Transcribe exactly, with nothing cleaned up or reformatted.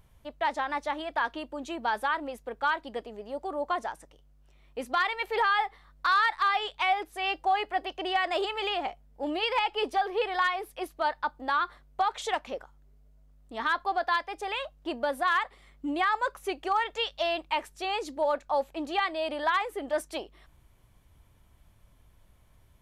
निपटा जाना चाहिए ताकि पूंजी बाजार में इस प्रकार की गतिविधियों को रोका जा सके। इस बारे में फिलहाल आर आई एल से कोई प्रतिक्रिया नहीं मिली है। उम्मीद है कि जल्द ही रिलायंस इस पर अपना पक्ष रखेगा। यहां आपको बताते चले कि बाजार नियामक security and exchange board of India ने रिलायंस इंडस्ट्री